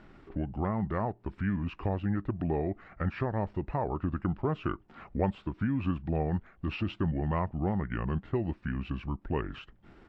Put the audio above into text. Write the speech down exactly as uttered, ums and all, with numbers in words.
will ground out the fuse, causing it to blow and shut off the power to the compressor. Once the fuse is blown, the system will not run again until the fuse is replaced.